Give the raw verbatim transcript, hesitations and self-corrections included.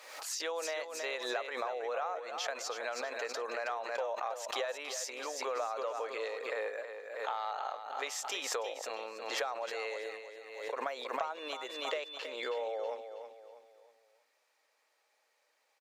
della prima ora. Vincenzo finalmente tornerà un po' a schiarirsi l'ugola dopo che eh, ha vestito um, diciamo le, ormai i panni del tecnico